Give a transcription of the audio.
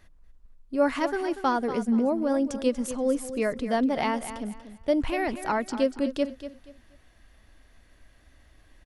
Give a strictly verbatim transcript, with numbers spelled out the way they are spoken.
Your heavenly Father is more willing to give His Holy Spirit to them that ask Him than parents are to give good gifts.